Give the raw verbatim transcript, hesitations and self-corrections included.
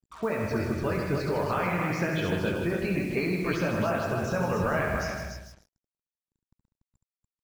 Quince is the place to score high-end essentials at fifty to eighty percent less than similar brands.